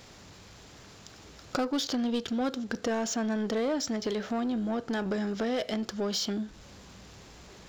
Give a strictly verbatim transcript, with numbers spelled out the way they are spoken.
как установить мод в джи ти эй san andreas на телефоне мод на бэ эм вэ энд восемь